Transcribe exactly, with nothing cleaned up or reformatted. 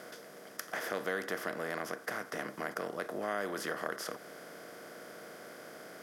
I felt very differently, and I was like, God damn it, Michael, like, why was your heart so